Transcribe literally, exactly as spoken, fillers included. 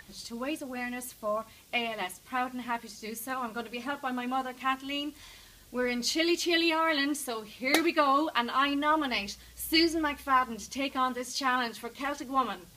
to raise awareness for A L S. Proud and happy to do so. I'm going to be helped by my mother, Kathleen. We're in chilly, chilly Ireland, so here we go. And I nominate Susan McFadden to take on this challenge for Celtic Woman.